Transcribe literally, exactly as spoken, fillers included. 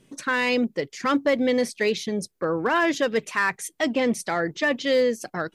time, the Trump administration's barrage of attacks against our judges, our